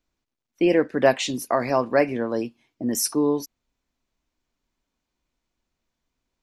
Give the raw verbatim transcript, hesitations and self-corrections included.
Theatre productions are held regularly in the schools.